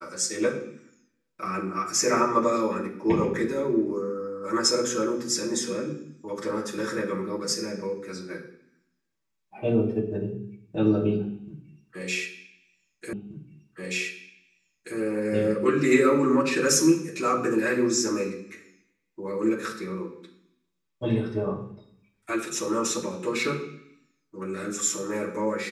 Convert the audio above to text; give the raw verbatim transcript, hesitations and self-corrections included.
اسئله عن اسئله عامه بقى وعن الكوره وكده، وانا هسالك سؤال وانت تسالني سؤال، واكتر واحد في الاخر هيبقى مجاوب اسئله هيبقى هو الكسبان. حلو الفكرة دي، يلا بينا. ماشي ماشي. آه يلا. قول لي ايه اول ماتش رسمي اتلعب بين الاهلي والزمالك، وهقول لك اختيارات. قول لي اختيارات. ألف وتسعمية وسبعتاشر ولا ألف وتسعمية وأربعة وعشرين